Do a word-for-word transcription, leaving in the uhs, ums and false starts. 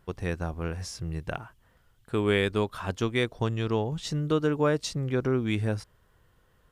대답을 했습니다. 그 외에도 가족의 권유로 신도들과의 친교를 위해